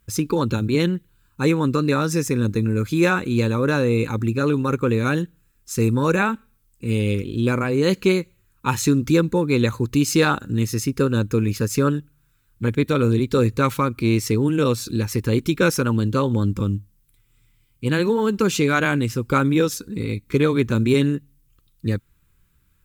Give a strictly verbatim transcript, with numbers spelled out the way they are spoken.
Así como también hay un montón de avances en la tecnología y a la hora de aplicarle un marco legal se demora. Eh, la realidad es que hace un tiempo que la justicia necesita una actualización respecto a los delitos de estafa que según los, las estadísticas han aumentado un montón. En algún momento llegarán esos cambios. Eh, creo que también la